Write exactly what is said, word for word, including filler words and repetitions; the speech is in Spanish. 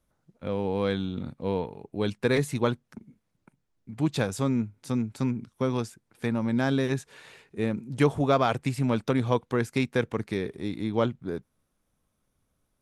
O el, o, o el tres igual, pucha, son, son, son juegos fenomenales. Eh, yo jugaba hartísimo el Tony Hawk Pro Skater porque i- igual eh,